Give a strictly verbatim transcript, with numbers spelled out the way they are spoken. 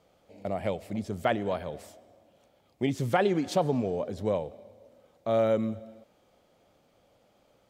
and our health. We need to value our health. We need to value each other more as well. Um,